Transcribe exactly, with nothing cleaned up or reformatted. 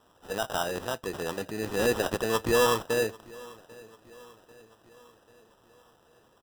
de las aves, antes de la identidad de la gente de las ciudades, ustedes.